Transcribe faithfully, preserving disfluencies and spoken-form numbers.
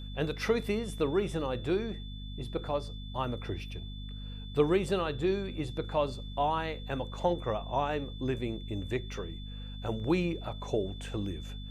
And the truth is, the reason I do is because I'm a Christian. The reason I do is because I am a conqueror. I'm living in victory, and we are called to live.